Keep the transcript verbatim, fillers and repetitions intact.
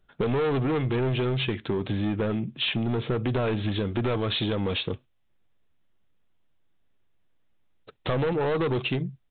Ve ne oldu biliyor musun? Benim canım çekti o diziyi. Ben şimdi mesela bir daha izleyeceğim. Bir daha başlayacağım baştan. Tamam, ona da bakayım.